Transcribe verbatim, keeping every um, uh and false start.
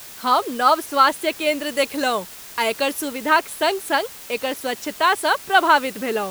हम नव स्वास्थ्य केन्द्र देखलहुँ आ एकर सुविधाक सङ्ग सङ्ग एकर स्वच्छतासँ प्रभावित भेलहुँ।